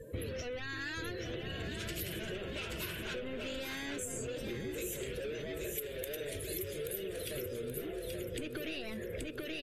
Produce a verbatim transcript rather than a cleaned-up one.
Hola. Buenos días. De Corea, de Corea.